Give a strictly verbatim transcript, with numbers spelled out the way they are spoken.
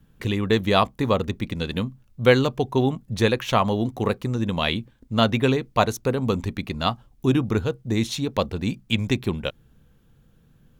മേഖലയുടെ വ്യാപ്തി വർധിപ്പിക്കുന്നതിനും വെള്ളപ്പൊക്കവും ജലക്ഷാമവും കുറയ്ക്കുന്നതിനുമായി നദികളെ പരസ്പരം ബന്ധിപ്പിക്കുന്ന ഒരു ബൃഹദ് ദേശീയ പദ്ധതി ഇന്ത്യയ്ക്കുണ്ട്.